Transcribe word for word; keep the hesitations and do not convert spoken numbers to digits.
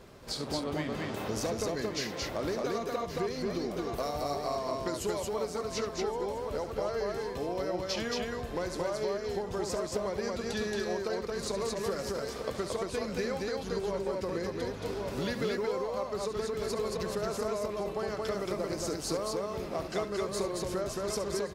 Seu condomínio. Exatamente. Além dela estar vendo a, a pessoa, por exemplo, chegou, é o pai ou é o tio, mas vai, vai conversar com o marido que ou está indo para o salão de festa. A pessoa atendeu dentro do apartamento, liberou, a pessoa dentro do salão de festa, ela acompanha a câmera da recepção, a câmera do salão de festa, para saber